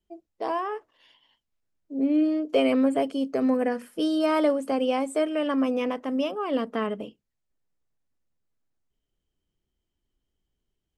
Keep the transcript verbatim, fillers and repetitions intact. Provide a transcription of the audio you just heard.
Está. Mm, tenemos aquí tomografía. ¿Le gustaría hacerlo en la mañana también o en la tarde?